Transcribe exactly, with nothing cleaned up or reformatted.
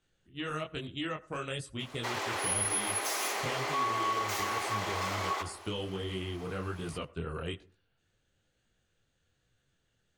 You're up and you're up for a nice weekend with your family, camping here, Garrison Dam, at the spillway, whatever it is up there, right?